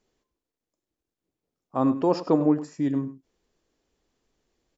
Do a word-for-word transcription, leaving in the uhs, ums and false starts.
антошка мультфильм